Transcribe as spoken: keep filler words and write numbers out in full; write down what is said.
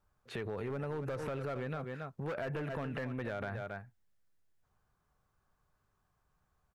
बच्चे को, इवन अगर वो दस साल का भी है ना, वो एडल्ट कंटेंट में जा रहा है।